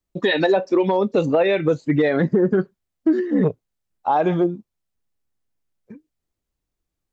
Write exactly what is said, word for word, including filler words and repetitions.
ممكن يعمل لك تروما وانت صغير بس جامد. عارف ال-